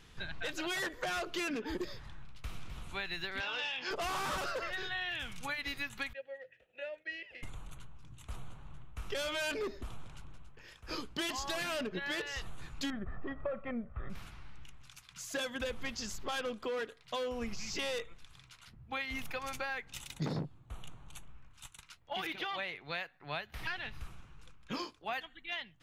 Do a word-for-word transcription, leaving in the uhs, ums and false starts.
It's Weird Falcon! Wait, is it really? Oh! Kill him! Wait, he just picked up a... No, me! Kevin! Bitch oh, down! Bitch! Dude, he fucking... severed that bitch's spinal cord! Holy shit! Wait, he's coming back! Oh, he's he jumped! Wait, what? What? Got us! What? He jumped again!